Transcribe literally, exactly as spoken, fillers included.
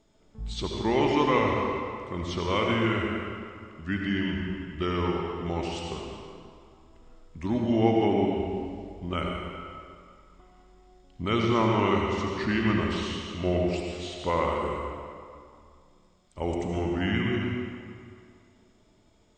Sa prozora kancelarije vidim deo mosta. Drugu obalu ne. Neznano je sa čime nas most spaja. Automobili,